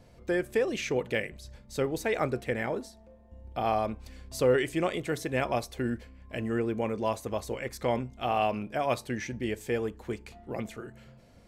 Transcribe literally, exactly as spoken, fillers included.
They're fairly short games, so we'll say under ten hours. Um, so if you're not interested in Outlast two and you really wanted Last of Us or X COM, um, Outlast two should be a fairly quick run through.